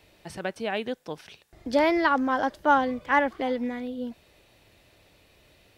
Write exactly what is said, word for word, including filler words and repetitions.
بمناسبة عيد الطفل. جاي نلعب مع الأطفال، نتعرف للبنانيين.